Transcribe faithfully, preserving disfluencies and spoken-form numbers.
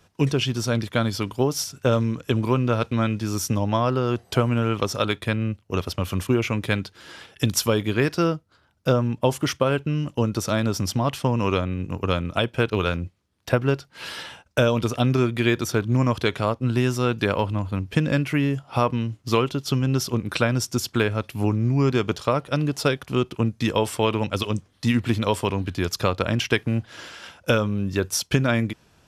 Unterschied ist eigentlich gar nicht so groß. Ähm, im Grunde hat man dieses normale Terminal, was alle kennen oder was man von früher schon kennt, in zwei Geräte ähm, aufgespalten und das eine ist ein Smartphone oder ein, oder ein iPad oder ein Tablet äh, und das andere Gerät ist halt nur noch der Kartenleser, der auch noch einen Pin-Entry haben sollte zumindest und ein kleines Display hat, wo nur der Betrag angezeigt wird und die Aufforderung, also und die üblichen Aufforderungen, bitte jetzt Karte einstecken, ähm, jetzt Pin eingeben,